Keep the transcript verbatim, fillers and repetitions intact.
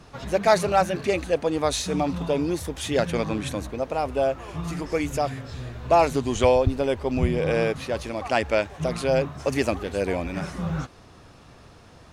Za każdym razem piękne, ponieważ mam tutaj mnóstwo przyjaciół na Dolnym Śląsku. Naprawdę w tych okolicach bardzo dużo. Niedaleko mój e, przyjaciel ma knajpę, także odwiedzam tutaj te rejony. No.